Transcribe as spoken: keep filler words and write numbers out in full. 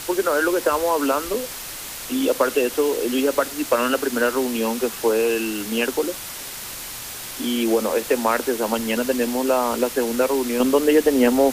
porque no es lo que estábamos hablando, y aparte de eso, ellos ya participaron en la primera reunión que fue el miércoles, y bueno, este martes, o sea, mañana tenemos la, la segunda reunión donde ya teníamos